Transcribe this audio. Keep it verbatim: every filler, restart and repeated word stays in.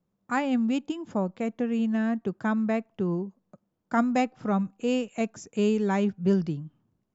I am waiting for Katerina to come back to come back from A X A Life Building.